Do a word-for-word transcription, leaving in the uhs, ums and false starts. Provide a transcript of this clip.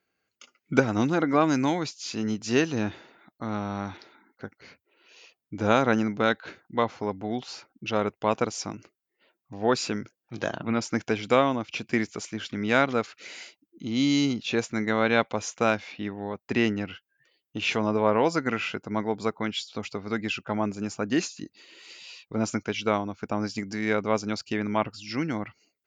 Да, ну, наверно, главная новость недели, а, как, да, раннинг-бэк Buffalo Bulls Джаред Паттерсон. восемь Да. выносных тачдаунов, четыреста с лишним ярдов. И, честно говоря, поставь его тренер еще на два розыгрыша, это могло бы закончиться то, что в итоге же команда занесла десять выносных тачдаунов, и там из них две два занес Кевин Маркс Джуниор.